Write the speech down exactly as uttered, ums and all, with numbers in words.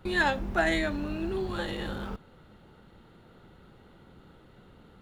อยากไปกับมึงด้วยอ่ะ